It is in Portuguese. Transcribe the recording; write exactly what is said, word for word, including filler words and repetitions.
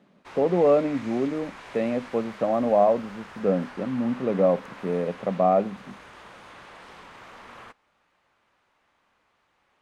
Todo ano, em julho, tem a exposição anual dos estudantes. É muito legal, porque é trabalho